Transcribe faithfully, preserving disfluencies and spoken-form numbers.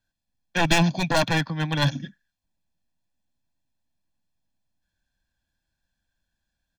Eu devo comprar pra ir com a minha mulher.